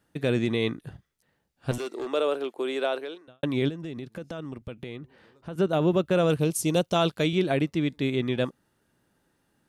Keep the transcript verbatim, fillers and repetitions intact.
கருதினேன். ஹசரத் உமர் அவர்கள் கூறுகிறார்கள், நான் எழுந்து நிற்கத்தான் முற்பட்டேன். ஹசரத் அபூபக்கர் அவர்கள் சினத்தால் கையில் அடித்துவிட்டு என்னிடம்